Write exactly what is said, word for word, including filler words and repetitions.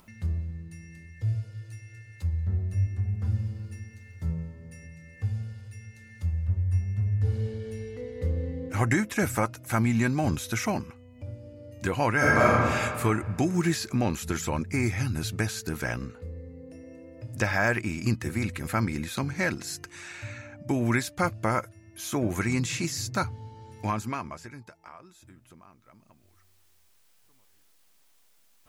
Har du träffat familjen Monstersson? Det har jag, för Boris Monstersson är hennes bästa vän. Det här är inte vilken familj som helst. Boris pappa sover i en kista och hans mamma ser inte alls ut som andra mammor.